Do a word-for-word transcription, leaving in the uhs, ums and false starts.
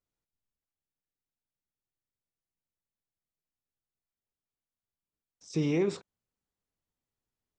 Sí, es-